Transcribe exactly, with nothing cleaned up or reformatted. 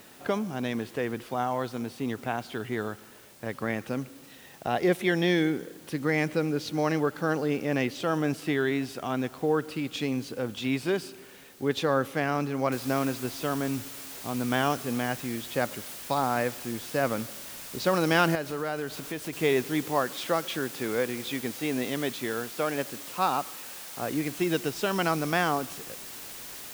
Welcome. My name is David Flowers. I'm a senior pastor here at Grantham. Uh, if you're new to Grantham this morning, we're currently in a sermon series on the core teachings of Jesus, which are found in what is known as the Sermon on the Mount in Matthew chapter five through seven. The Sermon on the Mount has a rather sophisticated three-part structure to it, as you can see in the image here. Starting at the top, uh, you can see that the Sermon on the Mount